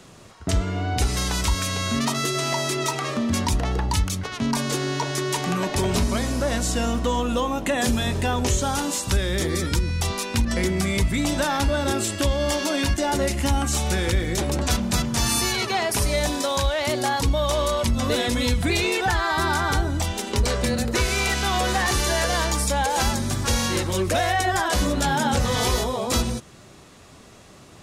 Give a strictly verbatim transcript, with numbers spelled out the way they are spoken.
No comprendes el dolor que me causaste. En mi vida no eras todo y te alejaste. Sigue siendo el amor de, de mi vida. No he perdido la esperanza de volver a tu lado.